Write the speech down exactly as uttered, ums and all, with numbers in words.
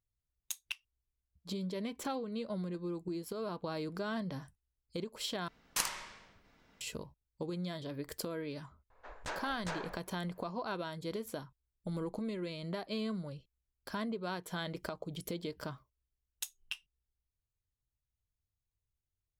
Jinja n'etawuni omuri burugwa-izooba bwa Uganda erikushangwa obw'enyanja Victoria kandi ekatandikwaho Abangyereza omu rukumi rwenda emwe kandi baatandika kugitegyeka.